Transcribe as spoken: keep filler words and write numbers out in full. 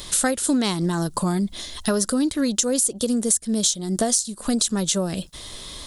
Frightful man, Malicorne, I was going to rejoice at getting this commission, and thus you quench my joy.